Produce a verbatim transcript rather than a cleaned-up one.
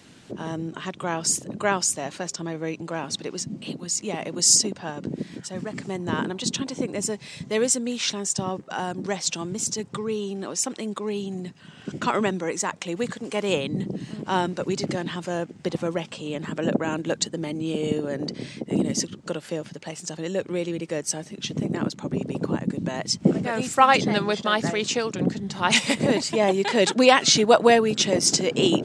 Um, I had grouse grouse there, first time I ever eaten grouse, but it was it was yeah it was superb. So I recommend that. And I'm just trying to think. There's a there is a Michelin star um, restaurant, Mister Green or something Green. Can't remember exactly. We couldn't get in, um, but we did go and have a bit of a recce and have a look round, looked at the menu, and you know, sort of got a feel for the place and stuff. And it looked really really good. So I think should think that was probably be quite a good bet. I go and frighten them with my three children, couldn't I? You could, yeah, you could. We actually where we chose to eat